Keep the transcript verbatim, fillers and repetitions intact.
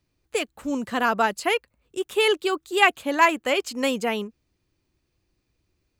एतेक खून खराबा छैक। ई खेल क्यो किएक खेलाइत अछि नहि जानि।